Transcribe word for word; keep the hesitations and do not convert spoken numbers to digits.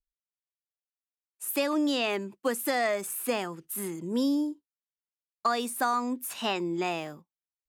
少年不识小子美，爱上青楼。